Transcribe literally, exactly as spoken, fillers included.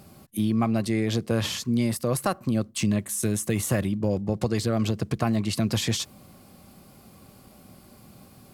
I mam nadzieję, że też nie jest to ostatni odcinek z, z tej serii, bo, bo podejrzewam, że te pytania gdzieś tam też jeszcze